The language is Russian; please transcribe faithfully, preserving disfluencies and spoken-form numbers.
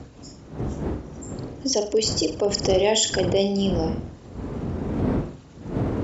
запусти повторяшка данила